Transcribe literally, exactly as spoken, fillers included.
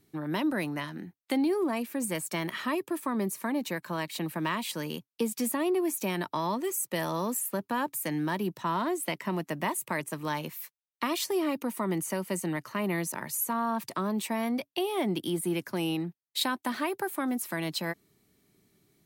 remembering them. The new life-resistant, high-performance furniture collection from Ashley is designed to withstand all the spills, slip-ups, and muddy paws that come with the best parts of life. Ashley high-performance sofas and recliners are soft, on-trend, and easy to clean. Shop the high-performance furniture